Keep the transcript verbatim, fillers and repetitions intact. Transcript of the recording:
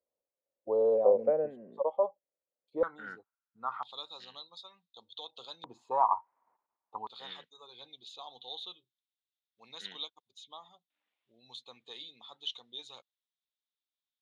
هو ويعني فعلًا بصراحة فيها إمم. ميزة، إنها حفلاتها إمم. زمان مثلًا كانت بتقعد تغني بالساعة، أنت متخيل إمم. حد يقدر يغني بالساعة متواصل؟ والناس إمم. كلّها كانت بتسمعها ومستمتعين، ما حدش كان بيزهق.